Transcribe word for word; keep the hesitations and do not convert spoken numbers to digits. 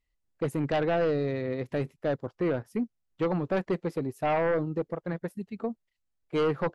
que se encarga de estadística deportiva, ¿sí? Yo como tal estoy especializado en un deporte en específico, que es hockey